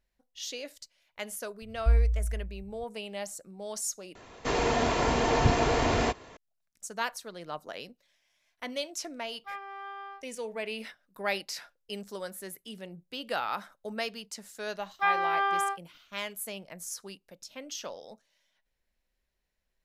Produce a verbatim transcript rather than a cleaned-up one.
shift. And so we know there's going to be more Venus, more sweet. So that's really lovely. And then to make these already great influences even bigger, or maybe to further highlight this enhancing and sweet potential,